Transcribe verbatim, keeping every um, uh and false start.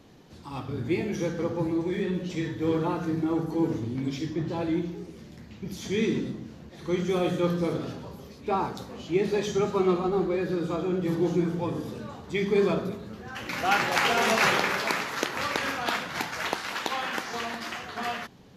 A wiem, że proponują Cię do Rady Naukowej. My się pytali, czy skończyłaś doktorat? Tak, jesteś proponowana, bo jesteś w zarządzie głównym w Polsce. Dziękuję bardzo.